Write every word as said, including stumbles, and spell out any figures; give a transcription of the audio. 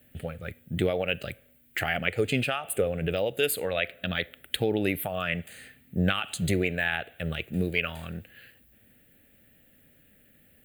point. Like, do I want to like try out my coaching chops? Do I want to develop this? Or like, am I totally fine not doing that and like moving on?